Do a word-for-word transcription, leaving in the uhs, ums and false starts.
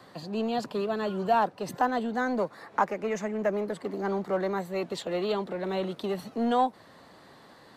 Las líneas que iban a ayudar, que están ayudando a que aquellos ayuntamientos que tengan un problema de tesorería, un problema de liquidez, no